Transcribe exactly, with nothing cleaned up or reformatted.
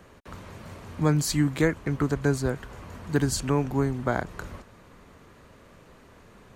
Once you get into the desert, there is no going back.